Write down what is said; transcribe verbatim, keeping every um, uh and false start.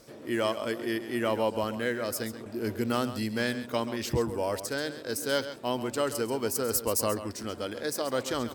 իրավաբաններ, ասենք, գնան դիմեն կամ ինչ-որ վարձեն, այստեղ անվճար ձևով էսը սպասարկություն է տալի։ Այս առաջի